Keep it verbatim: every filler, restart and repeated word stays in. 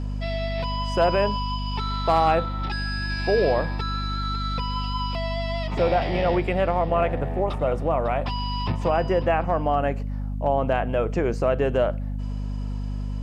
seven, five, four. So that, you know, we can hit a harmonic at the fourth note as well, right? So I did that harmonic on that note too. So I did the